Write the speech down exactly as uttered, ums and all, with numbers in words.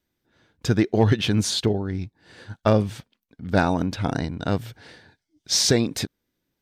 to the origin story of Valentine, of Saint